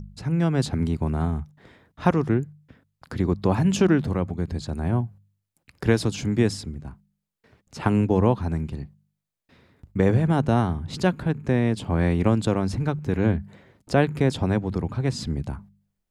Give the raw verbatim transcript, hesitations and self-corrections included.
상념에 잠기거나 하루를 그리고 또 한 주를 돌아보게 되잖아요. 그래서 준비했습니다. 장 보러 가는 길. 매 회마다 시작할 때 저의 이런저런 생각들을 짧게 전해보도록 하겠습니다.